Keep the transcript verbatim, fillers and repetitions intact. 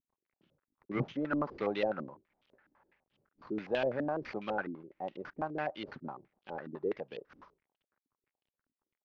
Rufino Soliano, Suzaihan Sumari, and Iskandar Ismail are in the database.